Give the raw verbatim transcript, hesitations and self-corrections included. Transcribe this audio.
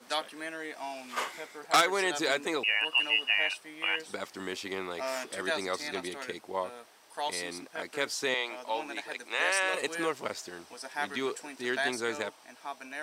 documentary on Pepper. I went into, I think, working over the past few years. After Michigan, like uh, everything else is gonna be a cakewalk. Uh, and I kept saying, uh, all the, like, nah, it's Northwestern. Was a hybrid you do, your things always happen.